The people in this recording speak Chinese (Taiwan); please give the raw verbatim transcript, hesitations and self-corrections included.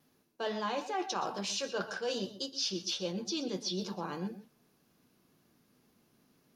本来在找的是个可以一起前进的集团。